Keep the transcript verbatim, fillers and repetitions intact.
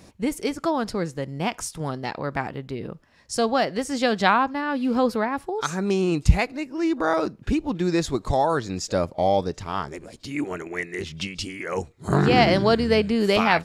This is going towards the next one that we're about to do. So what? This is your job now? You host raffles? I mean, technically, bro, people do this with cars and stuff all the time. They be like, do you want to win this G T O? Yeah, and what do they do? They have